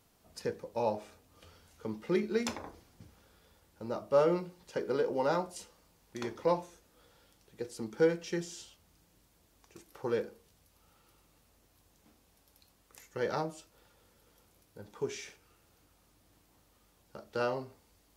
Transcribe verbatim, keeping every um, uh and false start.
tip off completely, and that bone, take the little one out with your cloth to get some purchase, just pull it straight out, then push that down